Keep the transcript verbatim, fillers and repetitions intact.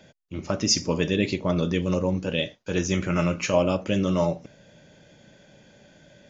Infatti si può vedere che quando devono rompere, per esempio una nocciola, prendono